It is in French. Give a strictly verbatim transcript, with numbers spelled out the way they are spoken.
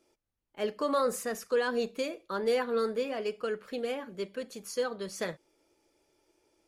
Elle commence sa scolarité en néerlandais à l'école primaire des Petites Sœurs de St.